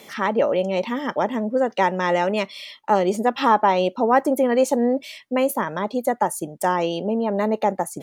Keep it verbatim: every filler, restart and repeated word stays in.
คะเดี๋ยวยังไงถ้าหากว่าทางผู้จัดการมาแล้วเนี่ยเอ่อดิฉันจะพาไปเพราะว่าจริงๆแล้วดิฉันไม่สามารถที่จะตัดสินใจไม่มีอำนาจในการตัดสิน